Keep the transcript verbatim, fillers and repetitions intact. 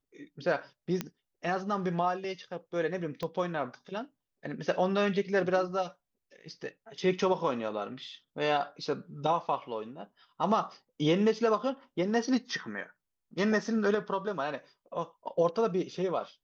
Mesela biz en azından bir mahalleye çıkıp böyle ne bileyim top oynardık falan. Yani mesela ondan öncekiler biraz da e, işte çelik çomak oynuyorlarmış veya işte daha farklı oyunlar. Ama yeni nesile bakıyorsun, yeni nesil hiç çıkmıyor. Yeni neslin öyle bir problemi var. Yani o- ortada bir şey var.